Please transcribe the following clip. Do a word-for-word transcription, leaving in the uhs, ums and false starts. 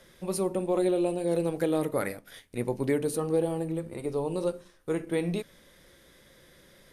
Compass ഒട്ടും പുറകിലല്ല എന്ന കാര്യം നമുക്ക് എല്ലാവർക്കും അറിയാം. ഇനിയിപ്പോൾ പുതിയ ടെസ്റ്റ് ഓൺ വരികയാണെങ്കിലും എനിക്ക് തോന്നുന്നത് ഒരു ട്വൻറ്റി